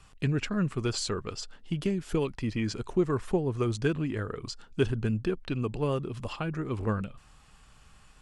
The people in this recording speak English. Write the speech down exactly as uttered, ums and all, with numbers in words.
In return for this service, he gave Philoctetes a quiver full of those deadly arrows that had been dipped in the blood of the Hydra of Lerna.